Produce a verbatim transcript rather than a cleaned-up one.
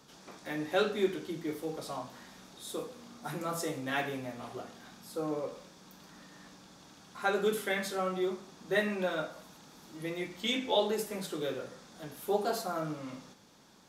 and help you to keep your focus on. So I'm not saying nagging and all that. So have a good friends around you. Then uh, when you keep all these things together and focus on